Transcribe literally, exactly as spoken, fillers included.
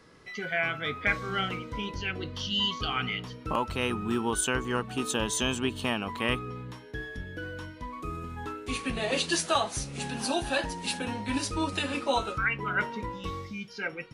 To have a pepperoni pizza with cheese on it. Okay, we will serve your pizza as soon as we can, okay? Ich bin der echte Stars. Ich bin so fett, ich bin im Guinness Buch der Rekorde. I love to eat pizza with